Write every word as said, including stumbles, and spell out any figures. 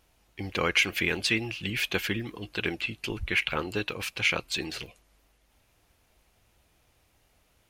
Im deutschen Fernsehen lief der Film unter dem Titel "Gestrandet auf der Schatzinsel".